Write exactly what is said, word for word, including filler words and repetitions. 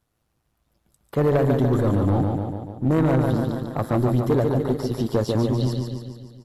Quel est l'avis du Gouvernement ? Même avis, afin d'éviter la complexification du dispositif.